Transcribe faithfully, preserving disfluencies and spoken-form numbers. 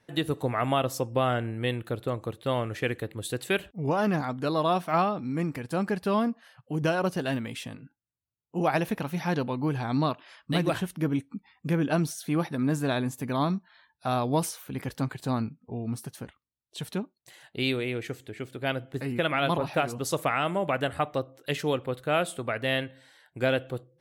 أحدثكم عمار الصبان من كرتون كرتون وشركة مستدفر، وأنا عبد الله رافعة من كرتون كرتون ودائرة الأنيميشن. وعلى فكرة في حاجة بقولها عمار، ما أدري شفت قبل قبل أمس في واحدة منزلة على الانستغرام آه وصف لكرتون كرتون ومستدفر، شفته؟ ايوه ايوه شفته شفته كانت بتتكلم أيوة على البودكاست حلو. بصفة عامة، وبعدين حطت ايش هو البودكاست، وبعدين قالت